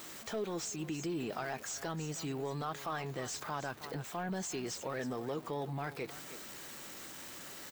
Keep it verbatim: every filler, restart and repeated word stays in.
Total C B D R X gummies. You will not find this product in pharmacies or in the local market.